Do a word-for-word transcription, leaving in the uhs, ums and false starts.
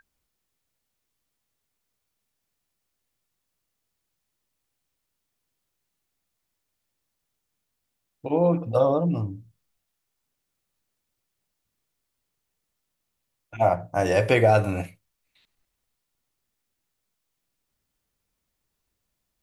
Pô, que da hora, mano. Ah, aí é pegado, né?